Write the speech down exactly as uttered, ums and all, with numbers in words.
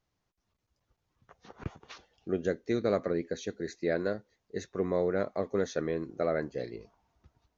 L'objectiu de la predicació cristiana és promoure el coneixement de l'Evangeli.